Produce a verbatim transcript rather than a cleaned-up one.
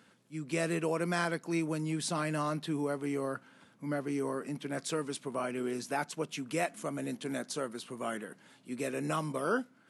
You get it automatically when you sign on to whoever your, whomever your internet service provider is. That's what you get from an internet service provider. You get a number,